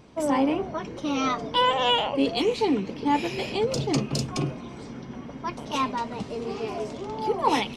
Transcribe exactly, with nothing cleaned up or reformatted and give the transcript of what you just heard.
Exciting? What cab? The engine. The cab of the engine. What cab of the engine? You know what a